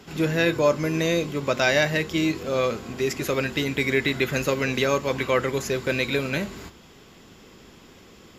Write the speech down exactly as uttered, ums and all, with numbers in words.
जो है गवर्नमेंट ने जो बताया है कि देश की sovereignty, integrity, defence of India और पब्लिक ऑर्डर को सेव करने के लिए उन्होंने